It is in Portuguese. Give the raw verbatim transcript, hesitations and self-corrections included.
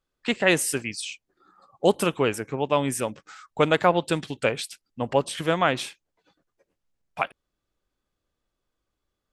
Porquê que há esses avisos? Outra coisa, que eu vou dar um exemplo. Quando acaba o tempo do teste, não podes escrever mais. Pá,